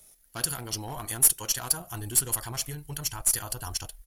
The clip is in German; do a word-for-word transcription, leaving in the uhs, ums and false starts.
Weitere Engagement am Ernst-Deutsch-Theater, an den Düsseldorfer Kammerspielen und am Staatstheater Darmstadt.